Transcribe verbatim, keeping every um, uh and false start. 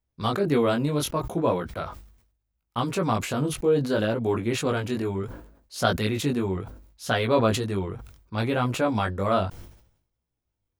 म्हाका देवळांनी वचपाक खूब आवडटा. आमच्या म्हापशांतूच पळयत जाल्यार बोडगेश्वराचें देवूळ, सांतेरीचें देवूळ, साईबाबाचें देवूळ, मागीर आमच्या म्हाड्डोळा